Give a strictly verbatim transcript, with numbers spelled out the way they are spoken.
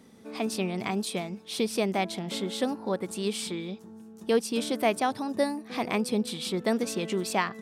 和行人安全是现代城市生活的基石，尤其是在交通灯和安全指示灯的协助下，